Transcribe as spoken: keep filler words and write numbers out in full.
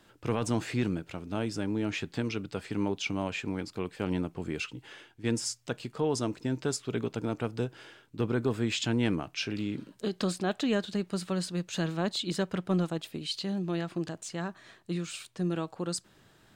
prowadzą firmy, prawda, i zajmują się tym, żeby ta firma utrzymała się, mówiąc kolokwialnie, na powierzchni. Więc takie koło zamknięte, z którego tak naprawdę dobrego wyjścia nie ma, czyli... To znaczy, ja tutaj pozwolę sobie przerwać i zaproponować wyjście. Moja fundacja już w tym roku roz...